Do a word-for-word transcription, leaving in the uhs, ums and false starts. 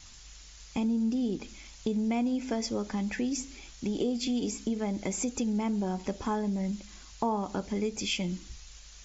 And indeed, in many first world countries, the A G is even a sitting member of the parliament or a politician.